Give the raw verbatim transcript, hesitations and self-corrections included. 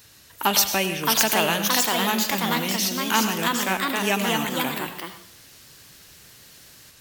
Els països catalans manquen només a Mallorca i a Menorca.